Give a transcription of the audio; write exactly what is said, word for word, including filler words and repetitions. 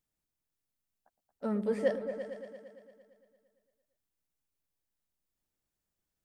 嗯，不是，